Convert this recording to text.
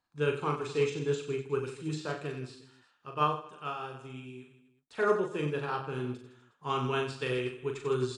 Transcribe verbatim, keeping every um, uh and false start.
the conversation this week with a few seconds about uh, the terrible thing that happened on Wednesday, which was